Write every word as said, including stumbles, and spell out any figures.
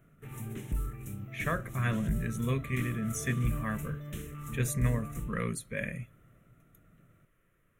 Shark Island is located in Sydney Harbour, just north of Rose Bay.